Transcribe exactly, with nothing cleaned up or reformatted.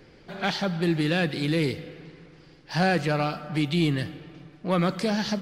أحب البلاد إليه، هاجر بدينه، ومكة أحب